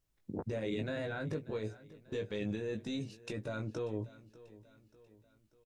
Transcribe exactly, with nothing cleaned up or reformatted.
De ahí en adelante, pues depende de ti qué tanto,